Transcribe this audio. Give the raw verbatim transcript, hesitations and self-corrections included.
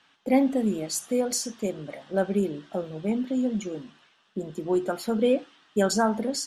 Trenta dies té el setembre, l'abril, el novembre i el juny; vint-i-vuit el febrer, i els altres